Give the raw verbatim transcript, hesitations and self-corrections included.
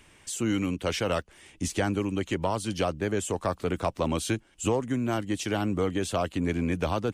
Suyunun taşarak İskenderun'daki bazı cadde ve sokakları kaplaması zor günler geçiren bölge sakinlerini daha da